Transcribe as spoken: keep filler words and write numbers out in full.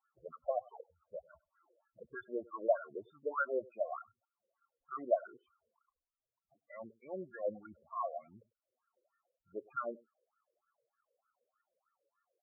The first one for water. This is the letter of John. Three letters. And in them we find the type